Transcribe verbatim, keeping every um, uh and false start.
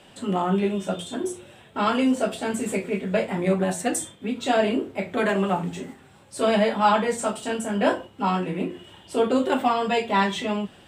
non-living substance. Non-living substance is secreted by amyoblast cells which are in ectodermal origin. So hardest substance under non-living. So tooth are formed by calcium,